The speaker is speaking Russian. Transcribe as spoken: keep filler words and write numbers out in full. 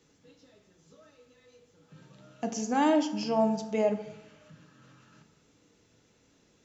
а ты знаешь джон сбер